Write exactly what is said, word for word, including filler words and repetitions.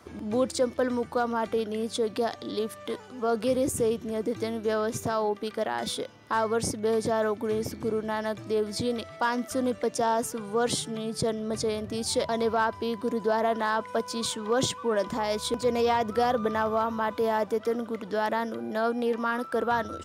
Boot ચંપલ મૂકવા માટેની જગ્યા, લિફ્ટ વગેરે સહિતની અદ્યતન વ્યવસ્થાઓ ઊભી કરાશે। આ વર્ષ બે હજાર ઓગણીસ ગુરુ નાનક દેવજીની પાંચસો ને પચાસ વર્ષની જન્મ જયંતિ છે અને વાપી ગુરુદ્વારાના પચીસ વર્ષ પૂર્ણ થાય છે, જેને યાદગાર બનાવવા માટે આ અદ્યતન ગુરુદ્વારાનું નવનિર્માણ કરવાનું